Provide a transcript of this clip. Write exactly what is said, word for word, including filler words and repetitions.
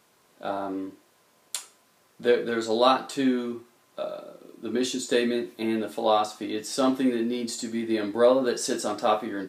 Um, there, there's a lot to uh, the mission statement and the philosophy. It's something that needs to be the umbrella that sits on top of your